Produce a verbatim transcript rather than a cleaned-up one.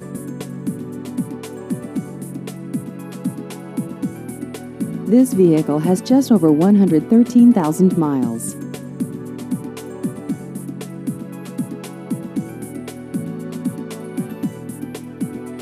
This vehicle has just over one hundred thirteen thousand miles.